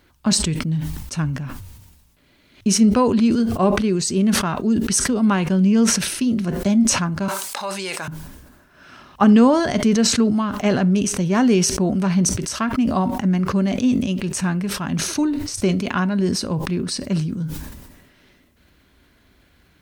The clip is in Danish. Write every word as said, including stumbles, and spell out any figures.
og støttende tanker. I sin bog Livet opleves indefra ud beskriver Michael Neill så fint, hvordan tanker påvirker. Og noget af det, der slog mig allermest, da jeg læste bogen, var hans betragtning om, at man kun er en enkelt tanke fra en fuldstændig anderledes oplevelse af livet.